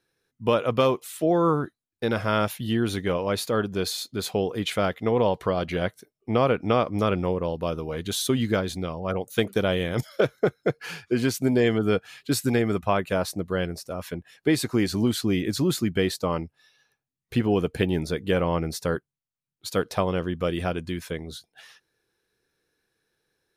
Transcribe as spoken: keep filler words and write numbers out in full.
But about four and a half years ago, I started this this whole H V A C know-it-all project. Not a not I'm not a know-it-all, by the way, just so you guys know. I don't think that I am. It's just the name of the just the name of the podcast and the brand and stuff. And basically, it's loosely it's loosely based on people with opinions that get on and start start telling everybody how to do things.